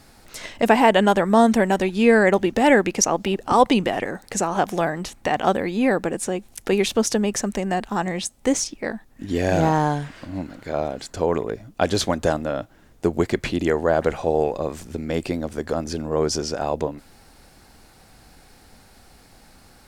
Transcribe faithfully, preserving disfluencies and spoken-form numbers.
If I had another month or another year, it'll be better because I'll be I'll be better because I'll have learned that other year. But it's like, but you're supposed to make something that honors this year. Yeah. yeah. Oh my God, totally. I just went down the the Wikipedia rabbit hole of the making of the Guns N' Roses album.